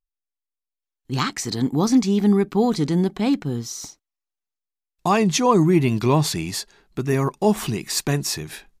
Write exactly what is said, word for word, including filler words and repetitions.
The accident wasn't even reported in the papers. I enjoy reading glossies, but they are awfully expensive.